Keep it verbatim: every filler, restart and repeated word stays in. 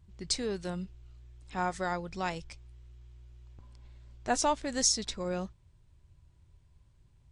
the two of them however I would like. That's all for this tutorial.